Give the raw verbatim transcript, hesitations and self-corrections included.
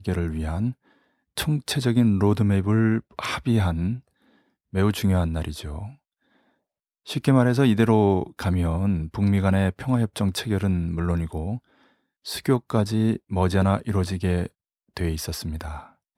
해결을 위한 총체적인 로드맵을 합의한 매우 중요한 날이죠. 쉽게 말해서 이대로 가면 북미 간의 평화협정 체결은 물론이고 수교까지 머지않아 이루어지게 돼 있었습니다.